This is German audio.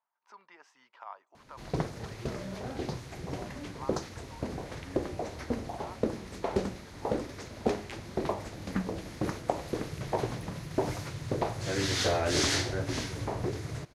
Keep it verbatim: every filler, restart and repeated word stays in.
Zum dir Sieg auf der